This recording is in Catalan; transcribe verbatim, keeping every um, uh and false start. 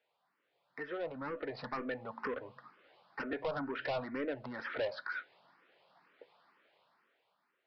És un animal principalment nocturn. També poden buscar aliment en dies frescs.